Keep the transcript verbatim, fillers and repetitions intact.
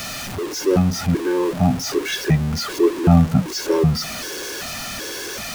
It sounds more about such things for now that sounds